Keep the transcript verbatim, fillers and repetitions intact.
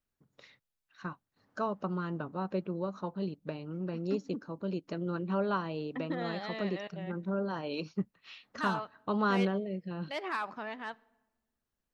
ค่ะก็ประมาณแบบว่าไปดูว่าเขาผลิตแบงค์แบงค์ยี่สิบเขาผลิตจำนวนเท่าไหร่แบงค์ร้อยเขาผลิตจำนวนเท่าไหร่ ถาค่ะมประมาณได้นั้นเลยค่ะ ได้ถามเขาไหมครับ